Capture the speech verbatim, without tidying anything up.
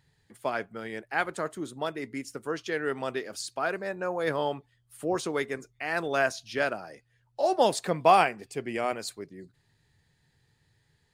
five million. Avatar two's Monday beats the first January Monday of Spider-Man No Way Home, Force Awakens, and Last Jedi. Almost combined, to be honest with you.